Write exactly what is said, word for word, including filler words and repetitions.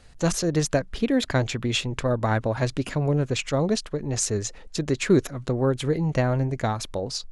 Thus it is that Peter's contribution to our Bible has become one of the strongest witnesses to the truth of the words written down in the Gospels.